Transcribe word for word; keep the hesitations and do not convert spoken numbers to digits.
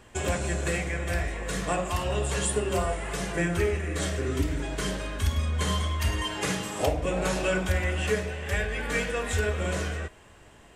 Dat je tegen mij, maar alles is te laat, ben weer eens verliefd. Op een ander meisje en ik weet dat ze me